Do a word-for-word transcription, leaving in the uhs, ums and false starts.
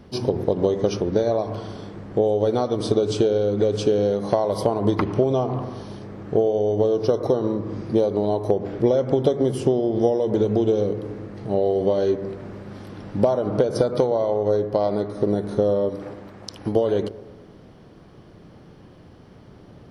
odbojkaškog dela. Ovaj, nadam se da će, da će hala stvarno biti puna. Ovaj, očekujem jednu onako lepu utakmicu, voleo bi da bude ovaj, barem pet setova, ovaj, pa nek, nek bolje